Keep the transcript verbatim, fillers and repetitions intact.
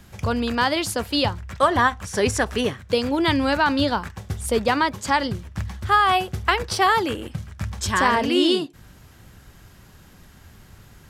Con mi madre Sofía. Hola, soy Sofía. Tengo una nueva amiga. Se llama Charlie. Hi, I'm Charlie. Charlie.